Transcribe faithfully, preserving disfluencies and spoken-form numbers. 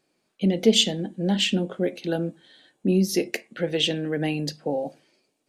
In addition, national curriculum music provision remained poor.